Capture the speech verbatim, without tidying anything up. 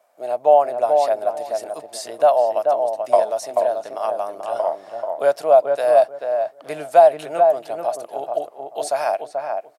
Mina barn ibland känner att det finns en uppsida av att de måste dela sin förälder med alla andra. Och jag tror att, eh, vill du verkligen uppmuntra en pastor? Och, och, och, och så här.